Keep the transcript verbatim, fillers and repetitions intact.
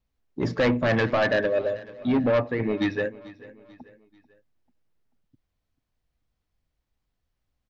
इसका एक final part आने वाला है। ये बहुत सही मूवीज है।